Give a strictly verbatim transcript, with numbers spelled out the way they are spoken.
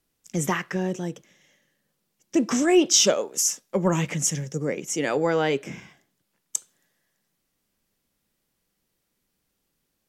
is that good. Like the great shows are what I consider the greats, you know, where like